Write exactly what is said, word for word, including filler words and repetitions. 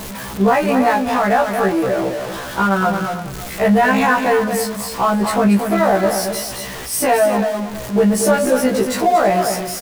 writing that part up for you. Um, and that happens on the twenty-first. So when the sun goes into Taurus,